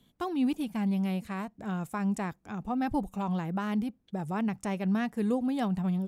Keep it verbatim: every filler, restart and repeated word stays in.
ต้องมีวิธีการยังไงคะฟังจากพ่อแม่ผู้ปกครองหลายบ้านที่แบบว่าหนักใจกันมากคือลูกไม่ยอมทำอย่าง